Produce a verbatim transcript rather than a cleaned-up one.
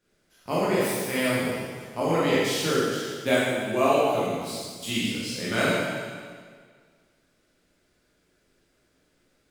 I want to be a family. I want to be a church that welcomes Jesus. Amen?